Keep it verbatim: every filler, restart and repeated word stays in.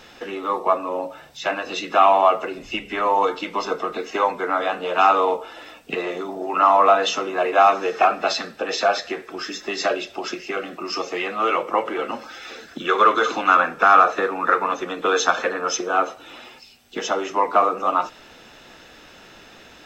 Cuando se han necesitado al principio equipos de protección que no habían llegado, eh, hubo una ola de solidaridad de tantas empresas que pusisteis a disposición, incluso cediendo de lo propio, ¿no? Y yo creo que es fundamental hacer un reconocimiento de esa generosidad que os habéis volcado en donación.